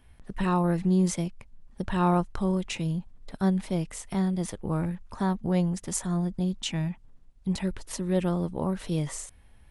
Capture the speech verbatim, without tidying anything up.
the power of music, the power of poetry, to unfix and, as it were, clap wings to solid nature, interprets the riddle of Orpheus.